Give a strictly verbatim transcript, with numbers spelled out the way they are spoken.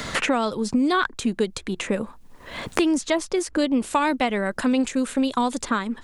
After all, it was not too good to be true. Things just as good and far better are coming true for me all the time.